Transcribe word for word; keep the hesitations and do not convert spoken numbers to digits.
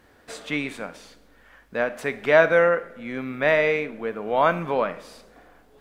Jesus, that together you may with one voice